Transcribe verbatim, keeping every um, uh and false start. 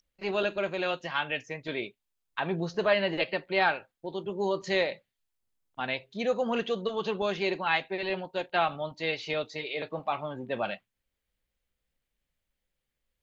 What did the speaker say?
বলে করে ফেলে হচ্ছে হান্ড্রেড সেঞ্চুরি। আমি বুঝতে পারি না যে একটা প্লেয়ার কতটুকু হচ্ছে মানে কিরকম হলে চোদ্দ বছর বয়সে এরকম আইপিএল এর মতো একটা মঞ্চে সে হচ্ছে এরকম পারফরমেন্স দিতে পারে।